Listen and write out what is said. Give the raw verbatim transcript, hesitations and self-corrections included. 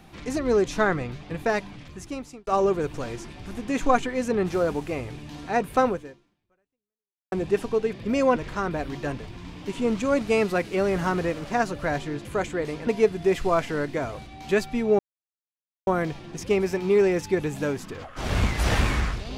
isn't really charming. In fact, this game seems all over the place, but the Dishwasher is an enjoyable game. I had fun with it, but on the difficulty, you may want the combat redundant. If you enjoyed games like Alien Hominid and Castle Crashers, it's frustrating, and to give the Dishwasher a go. Just be warned, this game isn't nearly as good as those two.